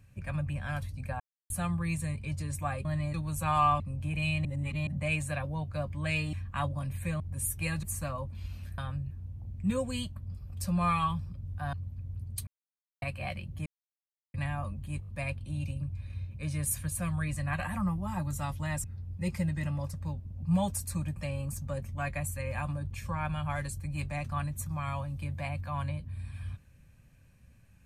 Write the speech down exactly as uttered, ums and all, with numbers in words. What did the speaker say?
Like, I'm gonna be honest with you guys. For some reason, it just like when it was off and get in, and then the days that I woke up late, I wasn't feeling the schedule. So, um, new week tomorrow. Uh, back at it. Get out. Get back eating. It's just for some reason I, I don't know why I was off last. They couldn't have been a multiple multitude of things, but like I say, I'm gonna try my hardest to get back on it tomorrow and get back on it.